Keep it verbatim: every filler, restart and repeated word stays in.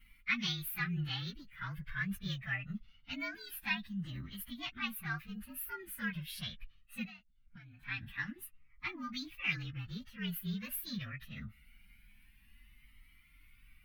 I may someday be called upon to be a garden, and the least I can do is to get myself into some sort of shape, so that, when the time comes, I will be fairly ready to receive a seed or two.